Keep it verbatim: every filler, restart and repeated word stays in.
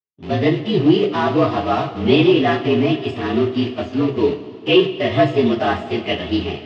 بدلتی ہوئی آب و ہوا میرے علاقے میں کسانوں کی فصلوں کو کئی طرح سے متاثر کر رہی ہیں۔